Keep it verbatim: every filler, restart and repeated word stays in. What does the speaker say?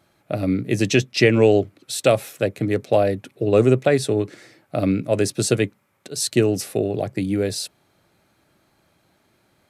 Um, is it just general stuff that can be applied all over the place, or um, are there specific skills for like the U S?